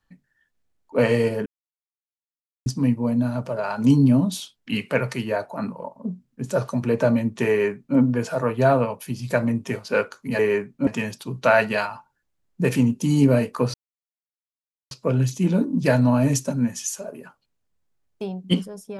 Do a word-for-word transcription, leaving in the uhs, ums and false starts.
Eh, es muy buena para niños, y, pero que ya cuando estás completamente desarrollado físicamente, o sea, ya tienes tu talla definitiva y cosas por el estilo, ya no es tan necesaria. Sí, Y, eso sí.